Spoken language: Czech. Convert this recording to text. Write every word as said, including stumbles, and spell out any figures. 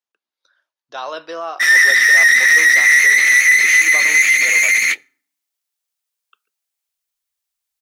Dále byla oblečena v modrou záchvěru vyšívanou šněrovačku.